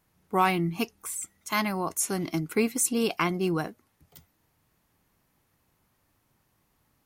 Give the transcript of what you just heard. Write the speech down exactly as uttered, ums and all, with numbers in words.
Brian Hicks, Tanner Watson and previously Andy Webb.